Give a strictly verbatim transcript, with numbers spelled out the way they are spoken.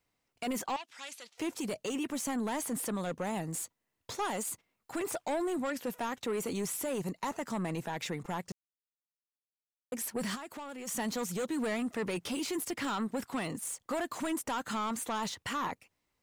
And is all priced at fifty to eighty percent less than similar brands. Plus, Quince only works with factories that use safe and ethical manufacturing practices. With high-quality essentials you'll be wearing for vacations to come with Quince. Go to quince.com slash pack